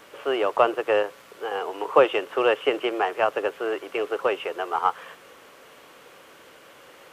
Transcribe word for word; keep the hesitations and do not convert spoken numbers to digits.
是有关这个呃，我们贿选除了现金买票，这个是一定是贿选的嘛哈。